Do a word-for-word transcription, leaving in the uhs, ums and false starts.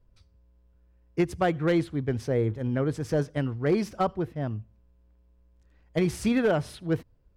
It's by grace we've been saved. And notice it says, and raised up with him. And he seated us with